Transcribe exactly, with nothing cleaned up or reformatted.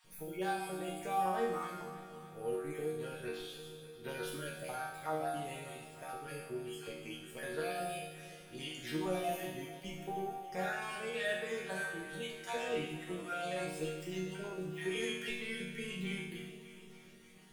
Regarde les carrément, au lieu de, de se mettre à travailler avec ce qu'il faisait, il jouait du pipeau car il aimait la musique, il jouait ce petit nom, dupi dupi dupi.